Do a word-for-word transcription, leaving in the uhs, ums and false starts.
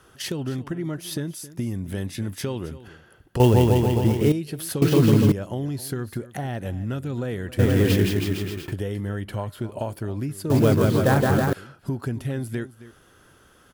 children pretty much since the invention of children. Bullying. The age of social media only served to add another layer to the issue. Today, Mary talks with author Lisa Weber Stafford, who contends there